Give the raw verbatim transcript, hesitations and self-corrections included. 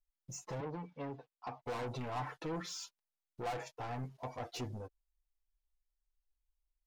standing and applauding Arthur's lifetime of achievement.